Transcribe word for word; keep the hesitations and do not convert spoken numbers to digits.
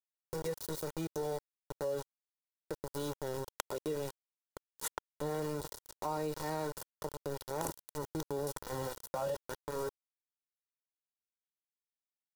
get to some people because I believe in my giving. And I have a couple things to ask from people, and that's about it.